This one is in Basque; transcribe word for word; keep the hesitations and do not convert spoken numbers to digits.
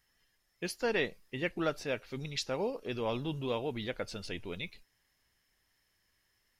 Ezta ere eiakulatzeak feministago edo ahaldunduago bilakatzen zaituenik?